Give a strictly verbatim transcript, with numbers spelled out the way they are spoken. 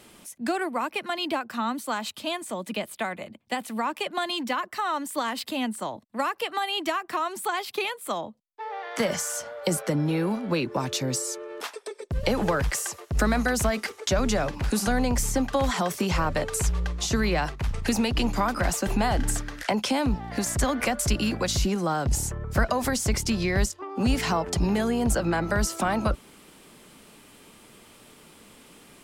Go to rocketmoney.com slash cancel to get started. That's rocketmoney.com slash cancel. rocketmoney.com slash cancel. This is the new Weight Watchers. It works for members like JoJo, who's learning simple, healthy habits, Sharia, who's making progress with meds, and Kim, who still gets to eat what she loves. For over sixty years, we've helped millions of members find what